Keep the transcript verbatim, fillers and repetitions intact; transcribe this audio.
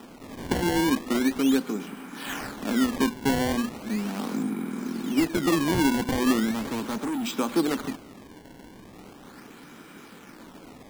Я тоже. Значит, э, э, есть и другие направления нашего сотрудничества, особенно